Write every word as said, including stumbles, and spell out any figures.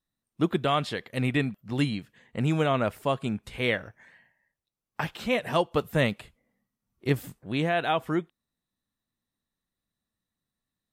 Luka Doncic, and he didn't leave, and he went on a fucking tear. I can't help but think, if we had Al-Farouq